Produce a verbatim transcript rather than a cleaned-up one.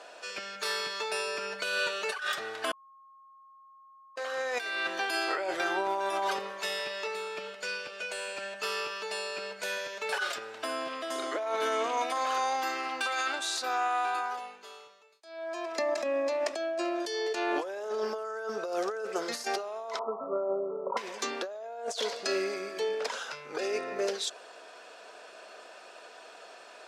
Dance with me, make me